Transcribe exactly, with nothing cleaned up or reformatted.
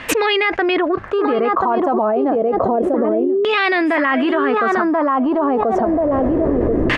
महिना त मेरो उति धेरै खर्च भएन धेरै खर्च भएन के आनन्द लागिरहेको छ आनन्द लागिरहेको छ